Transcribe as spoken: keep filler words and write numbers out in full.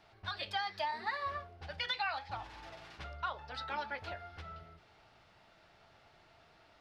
Okay, dun, dun. Let's get the garlic salt. Oh, there's a garlic right there.